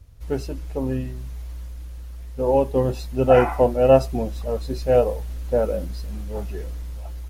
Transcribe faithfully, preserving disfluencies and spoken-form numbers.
Specifically, the authors derived from Erasmus are Cicero, Terence, and Virgil.